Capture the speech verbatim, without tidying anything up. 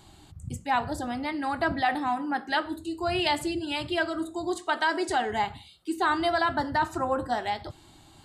इस पे आपको समझना है। नॉट अ ब्लड हाउंड मतलब उसकी कोई ऐसी नहीं है कि अगर उसको कुछ पता भी चल रहा है कि सामने वाला बंदा फ्रॉड कर रहा है तो